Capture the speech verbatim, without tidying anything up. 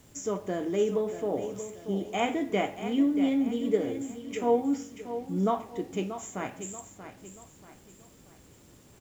of the labor force, he added that union leaders chose not to take sides.